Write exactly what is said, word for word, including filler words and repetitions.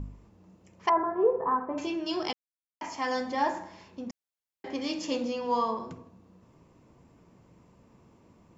Families are facing new and complex challenges in today's rapidly changing world.